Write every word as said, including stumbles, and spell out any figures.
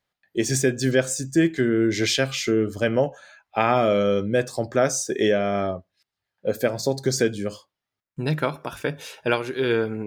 Et c'est cette diversité que je cherche vraiment à euh, mettre en place et à euh, faire en sorte que ça dure. D'accord, parfait. Alors, je, euh,